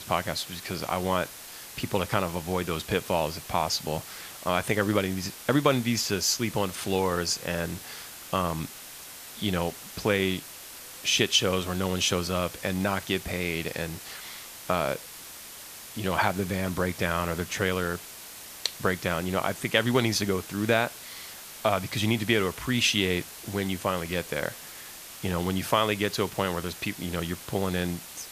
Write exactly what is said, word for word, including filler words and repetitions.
podcast because I want people to kind of avoid those pitfalls if possible. Uh, I think everybody needs, everybody needs to sleep on floors and, um, you know, play shit shows where no one shows up and not get paid and, uh, you know, have the van break down or the trailer break down. You know, I think everyone needs to go through that uh, because you need to be able to appreciate when you finally get there. You know, when you finally get to a point where there's people, you know, you're pulling in